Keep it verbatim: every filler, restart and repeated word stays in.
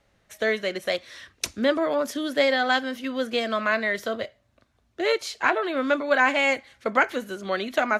Thursday to say, remember on Tuesday the eleventh, you was getting on my nerves so bad. Bitch, I don't even remember what I had for breakfast this morning. You talking about